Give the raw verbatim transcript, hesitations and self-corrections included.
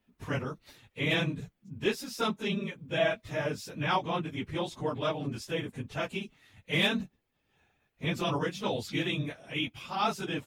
printer. And this is something that has now gone to the appeals court level in the state of Kentucky. And Hands On Originals getting a positive